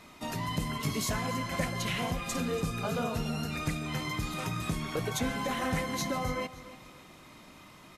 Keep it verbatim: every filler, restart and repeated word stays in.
You decided that you had to live alone, but the truth behind the story